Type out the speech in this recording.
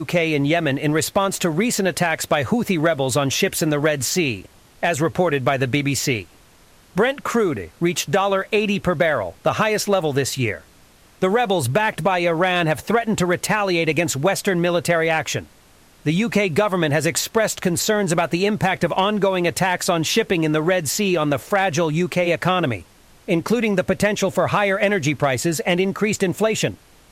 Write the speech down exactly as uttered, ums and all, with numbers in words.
U K and Yemen in response to recent attacks by Houthi rebels on ships in the Red Sea, as reported by the B B C. Brent crude reached one dollar eighty per barrel, the highest level this year. The rebels, backed by Iran, have threatened to retaliate against Western military action. The U K government has expressed concerns about the impact of ongoing attacks on shipping in the Red Sea on the fragile U K economy, including the potential for higher energy prices and increased inflation.